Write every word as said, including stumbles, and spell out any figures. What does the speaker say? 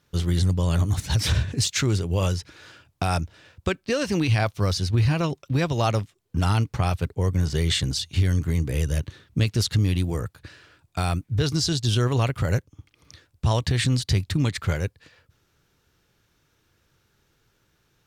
was reasonable. I don't know if that's as true as it was. Um, but the other thing we have for us is we had a we have a lot of nonprofit organizations here in Green Bay that make this community work. Um, businesses deserve a lot of credit. Politicians take too much credit.